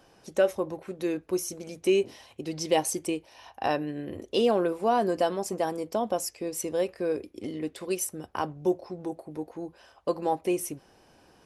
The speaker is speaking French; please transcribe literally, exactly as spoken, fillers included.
qui t'offre beaucoup de possibilités et de diversité. Euh, et on le voit notamment ces derniers temps parce que c'est vrai que le tourisme a beaucoup, beaucoup, beaucoup augmenté ces